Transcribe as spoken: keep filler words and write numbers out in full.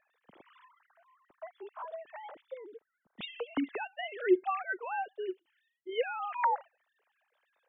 He's got the Harry Potter glasses! Yo!